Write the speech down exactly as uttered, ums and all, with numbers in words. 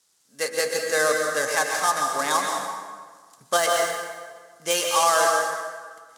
that, that, that they're, they have common ground, but they are